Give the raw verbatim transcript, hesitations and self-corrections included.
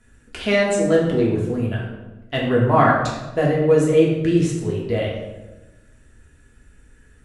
Cans limply with Lena, and remarked that it was a beastly day.